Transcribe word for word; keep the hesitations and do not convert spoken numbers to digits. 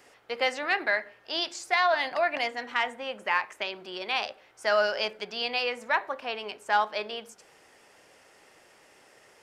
Because remember, each cell in an organism has the exact same D N A. So if the D N A is replicating itself, it needs to